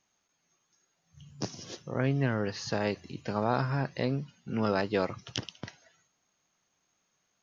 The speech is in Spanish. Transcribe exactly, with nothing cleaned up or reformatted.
Rainer reside y trabaja en Nueva York.